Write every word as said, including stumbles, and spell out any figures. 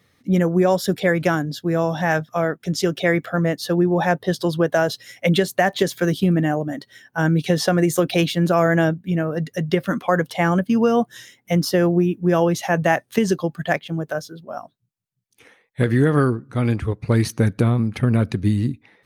You know, we also carry guns. We all have our concealed carry permit, so we will have pistols with us, and just that's just for the human element, um, because some of these locations are in a you know a, a different part of town, if you will, and so we we always have that physical protection with us as well. Have you ever gone into a place that um, turned out to be